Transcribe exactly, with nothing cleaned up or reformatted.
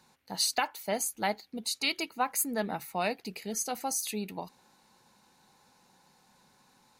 Das Stadtfest leitet mit stetig wachsendem Erfolg die Christopher Street Woche.